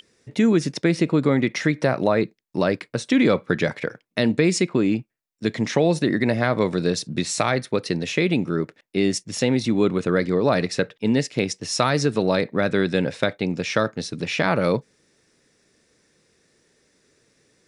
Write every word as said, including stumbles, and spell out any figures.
Do is it's basically going to treat that light like a studio projector. And basically, the controls that you're going to have over this, besides what's in the shading group, is the same as you would with a regular light, except in this case, the size of the light, rather than affecting the sharpness of the shadow,